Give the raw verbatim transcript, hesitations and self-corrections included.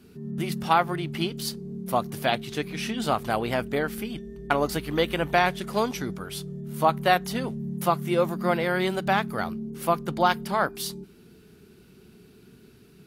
These poverty peeps? Fuck the fact you took your shoes off, now we have bare feet. Kinda looks like you're making a batch of clone troopers. Fuck that too. Fuck the overgrown area in the background. Fuck the black tarps.